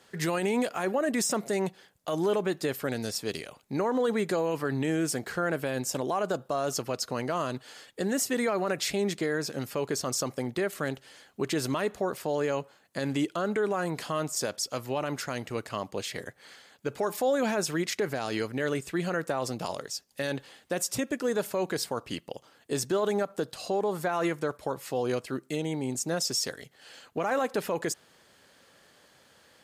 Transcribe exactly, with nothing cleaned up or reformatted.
For joining, I want to do something a little bit different in this video. Normally we go over news and current events and a lot of the buzz of what's going on. In this video, I want to change gears and focus on something different, which is my portfolio and the underlying concepts of what I'm trying to accomplish here. The portfolio has reached a value of nearly three hundred thousand dollars, and that's typically the focus for people, is building up the total value of their portfolio through any means necessary. What I like to focus